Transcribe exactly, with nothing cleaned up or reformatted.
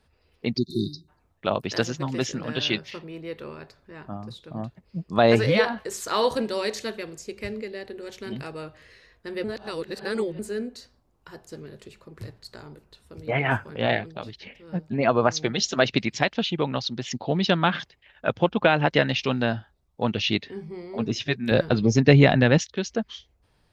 integriert, glaube ich. Das Also ist noch ein wirklich bisschen ein eine Unterschied. Familie dort. Ja, Ja, das stimmt. ja. Weil Also hier, er ist auch in Deutschland, wir haben uns hier kennengelernt in Deutschland, hm, aber wenn wir lautlich in oben sind, hat, sind wir natürlich komplett da mit ja, Familie und ja, ja, Freunden ja, glaube und ich. äh, Nee, aber was für genau. mich zum Beispiel die Zeitverschiebung noch so ein bisschen komischer macht, äh, Portugal hat ja eine Stunde Unterschied. Und Mhm. ich finde, Ja. also wir sind ja hier an der Westküste